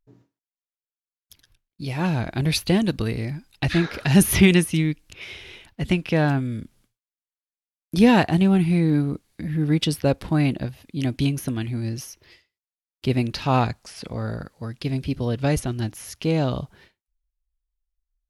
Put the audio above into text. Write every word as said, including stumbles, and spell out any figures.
Yeah, understandably. I think as soon as you, I think, um, yeah, anyone who who reaches that point of, you know, being someone who is giving talks or or giving people advice on that scale,